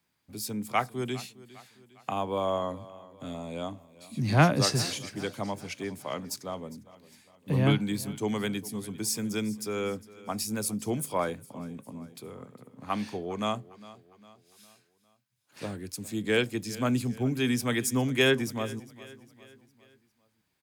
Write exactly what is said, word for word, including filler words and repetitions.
Bisschen fragwürdig, aber äh, ja, wie du Ja, schon es sagst, die ist Spieler kann man verstehen, vor allem jetzt klar, bei nur ja, milden die Symptome, wenn die jetzt nur so ein bisschen sind, äh, manche sind ja symptomfrei und, und äh, haben Corona. Klar, geht es um viel Geld, geht diesmal nicht um Punkte, diesmal geht es nur um Geld, diesmal sind